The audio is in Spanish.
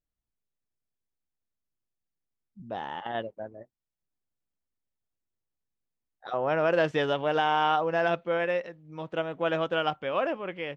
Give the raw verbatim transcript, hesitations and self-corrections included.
Vértale. Ah, bueno, verdad, si esa fue la, una de las peores, muéstrame cuál es otra de las peores, porque